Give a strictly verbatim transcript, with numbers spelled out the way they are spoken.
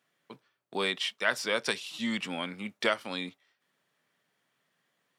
which that's that's a huge one. You definitely